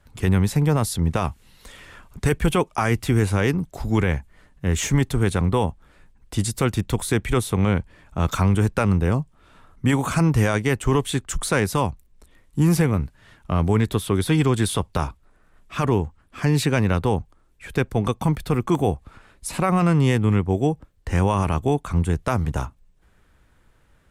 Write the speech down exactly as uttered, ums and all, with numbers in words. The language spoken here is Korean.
개념이 생겨났습니다. 대표적 아이티 회사인 구글의 슈미트 회장도 디지털 디톡스의 필요성을 강조했다는데요. 미국 한 대학의 졸업식 축사에서 인생은 모니터 속에서 이루어질 수 없다. 하루 한 시간이라도 휴대폰과 컴퓨터를 끄고 사랑하는 이의 눈을 보고 대화하라고 강조했다 합니다.